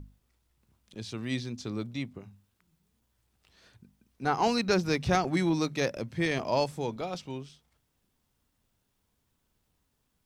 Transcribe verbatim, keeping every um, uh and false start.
It's a reason to look deeper. Not only does the account we will look at appear in all four Gospels,